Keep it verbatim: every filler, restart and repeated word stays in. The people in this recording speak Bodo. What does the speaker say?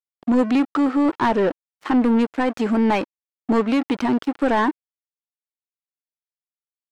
मोब्लिब गोहो आरो सान्दुंनिफ्राय दिहुननाय मोब्लिब बिथांखिफोरा